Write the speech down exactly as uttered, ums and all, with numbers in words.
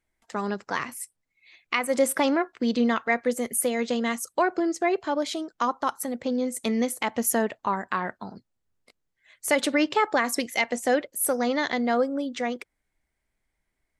Throne of Glass. As a disclaimer, we do not represent Sarah J. Maas or Bloomsbury Publishing. All thoughts and opinions in this episode are our own. So to recap last week's episode, Celaena unknowingly drank